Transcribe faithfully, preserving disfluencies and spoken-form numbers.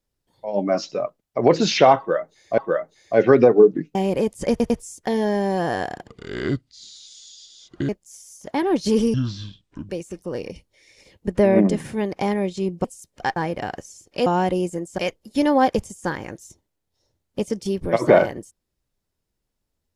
all messed up. Uh, What's a chakra? Chakra. I've heard that word before. Right? It's it, it's uh It's it's energy is basically. But there are Mm. different energy beside us. It bodies and so it, you know what? It's a science. It's a deeper Okay. science.